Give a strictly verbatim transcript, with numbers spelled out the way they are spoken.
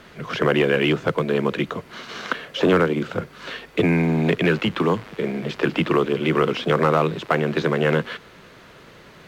José María de Areyuza, conde de Motrico. Señor Areyuza, en, en el título, en este el título del libro del señor Nadal, España antes de mañana,